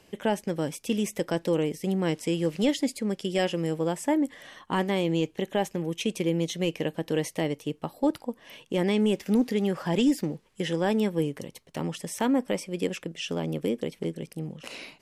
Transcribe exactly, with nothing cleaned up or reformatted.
прекрасного стилиста, который занимается ее внешностью, макияжем, ее волосами, а она имеет прекрасного учителя, имиджмейкера, который ставит ей походку, и она имеет внутреннюю харизму и желание выиграть, потому что самая красивая девушка без желания выиграть, выиграть не может.